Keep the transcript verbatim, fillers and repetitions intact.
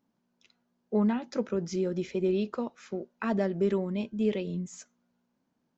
Un altro prozio di Federico fu Adalberone di Reims.